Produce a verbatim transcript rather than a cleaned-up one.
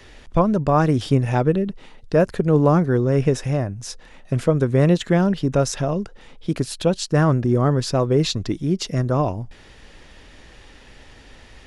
Upon the body he inhabited, death could no longer lay his hands, and from the vantage ground he thus held, he could stretch down the arm of salvation to each and all.